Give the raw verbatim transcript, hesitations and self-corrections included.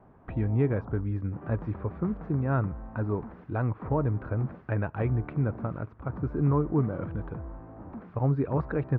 Pioniergeist bewiesen, als sie vor fünfzehn Jahren, also lang vor dem Trend, eine eigene Kinderzahnarztpraxis in Neu-Ulm eröffnete. Warum sie ausgerechnet